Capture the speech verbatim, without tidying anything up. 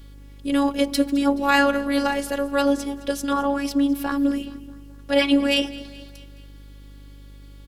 You know, it took me a while to realize that a relative does not always mean family. But anyway,